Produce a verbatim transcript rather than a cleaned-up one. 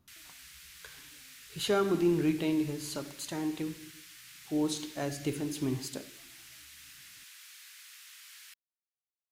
Hishammuddin retained his substantive post as defence minister.